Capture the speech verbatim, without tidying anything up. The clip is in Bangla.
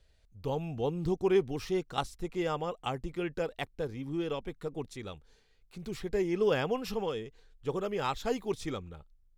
দম বন্ধ করে বসে কাছ থেকে আমার আর্টিকলটার একটা রিভিউয়ের অপেক্ষা করছিলাম, কিন্তু সেটা এলো এমন সময়ে যখন আমি আশাই করছিলাম না।